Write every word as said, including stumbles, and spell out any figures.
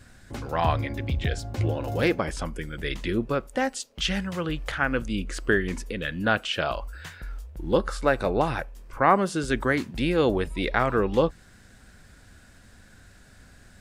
wrong and to be just blown away by something that they do, but that's generally kind of the experience in a nutshell. Looks like a lot, promises a great deal with the outer look.